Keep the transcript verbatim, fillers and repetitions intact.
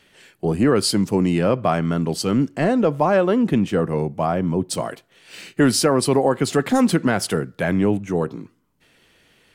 We'll hear a Sinfonia by Mendelssohn and a violin concerto by Mozart. Here's Sarasota Orchestra concertmaster Daniel Jordan.